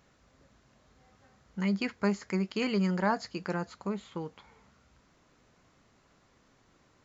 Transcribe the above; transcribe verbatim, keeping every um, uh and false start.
найди в поисковике ленинградский городской суд